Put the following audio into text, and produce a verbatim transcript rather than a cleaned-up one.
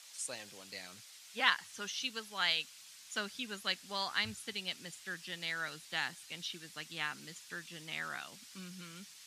slammed one down. Yeah, so she was like, so he was like, well, I'm sitting at Mister Gennaro's desk. And she was like, yeah, Mister Gennaro. Mm-hmm.